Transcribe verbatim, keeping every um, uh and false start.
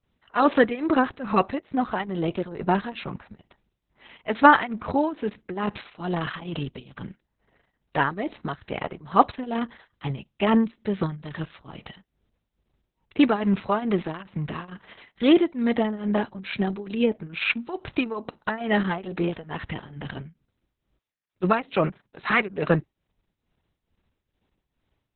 Außerdem brachte Hoppitz noch eine leckere Überraschung mit. Es war ein großes Blatt voller Heidelbeeren. Damit machte er dem Hopsala eine ganz besondere Freude. Die beiden Freunde saßen da, redeten miteinander und schnabulierten schwuppdiwupp eine Heidelbeere nach der anderen. »Du weißt schon, das Heidelbeeren«,